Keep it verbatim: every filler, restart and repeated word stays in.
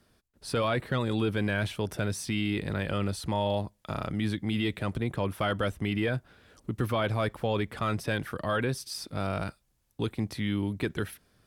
So I currently live in Nashville, Tennessee, and I own a small uh, music media company called Firebreath Media. We provide high-quality content for artists uh, looking to get their